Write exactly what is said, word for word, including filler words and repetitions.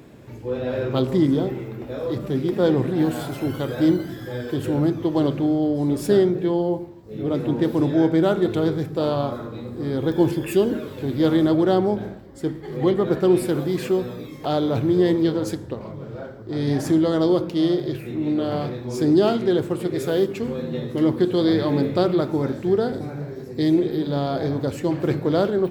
Valdivia, Estrellita de los Ríos, es un jardín que en su momento, bueno, tuvo un incendio, durante un tiempo no pudo operar y a través de esta eh, reconstrucción que hoy día reinauguramos, se vuelve a prestar un servicio a las niñas y niños del sector. Eh, sin lugar a dudas que es una señal del esfuerzo que se ha hecho con el objeto de aumentar la cobertura en la educación preescolar en